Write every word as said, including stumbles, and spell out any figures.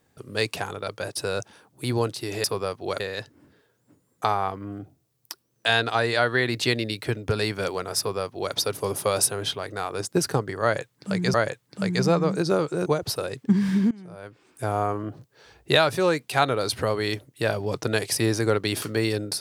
make Canada better. We want you here, sort of here. Um, and I, I really genuinely couldn't believe it when I saw the website for the first time. I was like, no, this this can't be right. Like, is right? Like, is that the, is that the website? so, um, yeah, I feel like Canada is probably yeah what the next years are going to be for me, and